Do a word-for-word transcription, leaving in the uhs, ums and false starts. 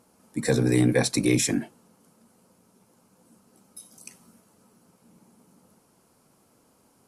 because of the investigation.